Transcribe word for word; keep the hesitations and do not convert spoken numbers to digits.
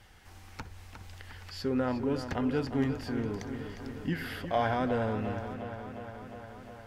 So now I'm just I'm just going to, if I had um